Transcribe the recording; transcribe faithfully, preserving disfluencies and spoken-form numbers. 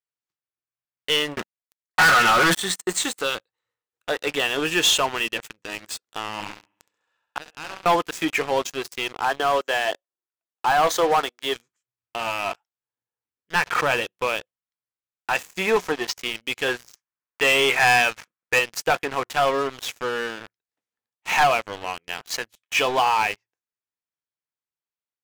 and I don't know. It was just it's just a again. It was just so many different things. Um, I, I don't know what the future holds for this team. I know that I also want to give uh, not credit, but I feel for this team because they have been stuck in hotel rooms for however long now, since July